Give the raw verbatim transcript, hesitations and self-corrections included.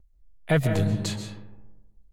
evident,